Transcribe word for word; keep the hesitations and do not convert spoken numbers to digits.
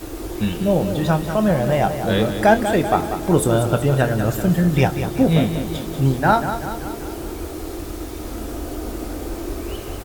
嗯，那我们就像双面人那样，哎，干脆把布鲁斯·韦恩和蝙蝠侠两个分成两个部分。嗯、你呢？